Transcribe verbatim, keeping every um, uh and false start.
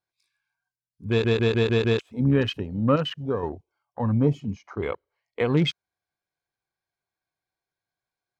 that, that, that, that, that M U S D must go on a missions trip at least